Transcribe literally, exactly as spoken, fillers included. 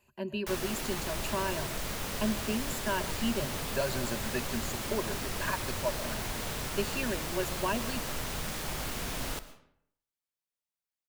and be released until trial, and things got heated. Dozens of the victims' supporters attacked the courtroom. The hearing was widely